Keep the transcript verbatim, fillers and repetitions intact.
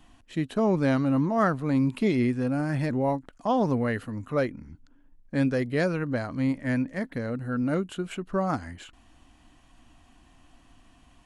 She told them in a marveling key that I had walked all the way from Clayton, and they gathered about me and echoed her notes of surprise.